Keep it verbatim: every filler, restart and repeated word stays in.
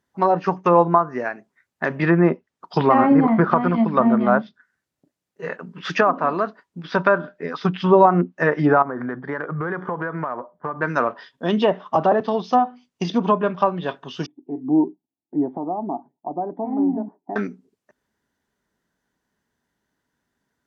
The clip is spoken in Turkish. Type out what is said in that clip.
Yapmaları çok zor olmaz yani. Yani birini kullanır, bir, bir Aynen, kadını aynen, kullanırlar. aynen. E, suça atarlar. Bu sefer e, suçsuz olan e, idam edilebilir. Yani böyle problem var, problemler var. Önce adalet olsa hiçbir problem kalmayacak bu suç e, bu yasada ama adalet olmayınca Aynen. hem